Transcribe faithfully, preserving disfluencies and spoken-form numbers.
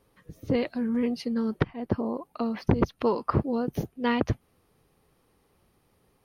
The original title of this book was "Night Vale".